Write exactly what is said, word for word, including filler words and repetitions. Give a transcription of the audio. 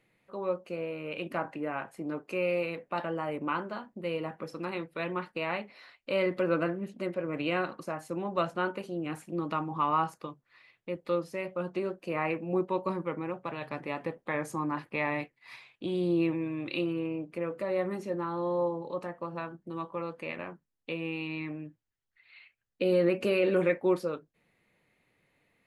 como que en cantidad, sino que para la demanda de las personas enfermas que hay, el personal de de enfermería, o sea, somos bastantes y ni así nos damos abasto. Entonces, por eso te digo que hay muy pocos enfermeros para la cantidad de personas que hay. Y, mm, eh, creo que había mencionado otra cosa, no me acuerdo qué era, em, eh, de que los recursos.